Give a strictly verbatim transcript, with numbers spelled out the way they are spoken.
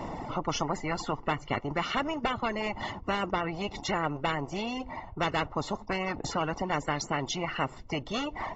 خب با شما زیاد صحبت کردیم به همین بهانه و برای یک جمع بندی و در پاسخ به سوالات نظرسنجی هفتگی